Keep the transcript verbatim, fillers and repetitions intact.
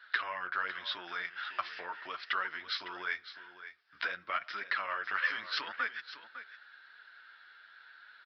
car driving slowly, a forklift driving slowly, then back to the car driving slowly.